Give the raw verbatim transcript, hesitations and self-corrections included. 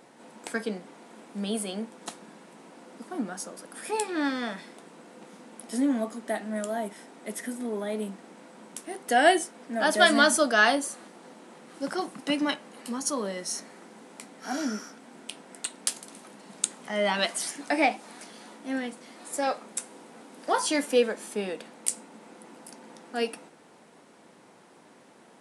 freaking amazing. Look at my muscles. Like, it doesn't even look like that in real life. It's because of the lighting. It does. No, That's it my muscle, guys. Look how big my muscle is. I don't. I love it. Okay. Anyways, so what's your favorite food? Like.